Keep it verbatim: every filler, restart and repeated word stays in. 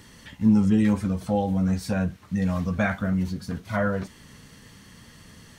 in the video for the Fold when they said, you know, the background music said Pirates.